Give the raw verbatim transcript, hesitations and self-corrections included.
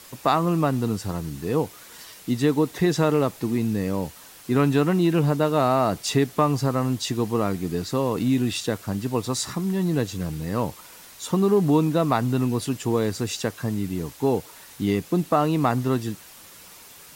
빵을 만드는 사람인데요. 이제 곧 퇴사를 앞두고 있네요. 이런저런 일을 하다가 제빵사라는 직업을 알게 돼서 이 일을 시작한 지 벌써 삼 년이나 지났네요. 손으로 뭔가 만드는 것을 좋아해서 시작한 일이었고 예쁜 빵이 만들어질